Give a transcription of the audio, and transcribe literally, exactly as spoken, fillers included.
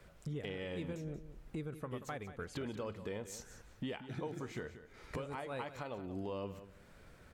Yeah, and even even from a fighting perspective. Doing a delicate dance? Yeah, oh, for sure. But I, like, I kind of love